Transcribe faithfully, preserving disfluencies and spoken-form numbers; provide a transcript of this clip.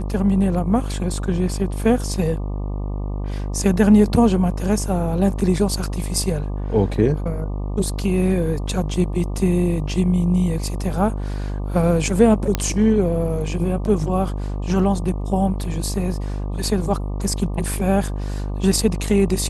terminer la marche, ce que j'ai essayé de faire, c'est ces derniers temps, je m'intéresse à l'intelligence artificielle. Ok. Euh, tout ce qui est euh, ChatGPT, Gemini, et cetera. Euh, je vais un peu dessus, euh, je vais un peu voir, je lance des prompts, je sais, j'essaie de voir qu'est-ce qu'il peut faire, j'essaie de créer des